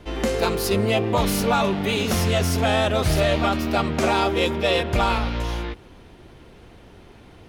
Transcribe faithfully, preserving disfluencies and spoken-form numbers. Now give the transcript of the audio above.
Kam si mě poslal písně své rozsévat, tam právě kde je pláč.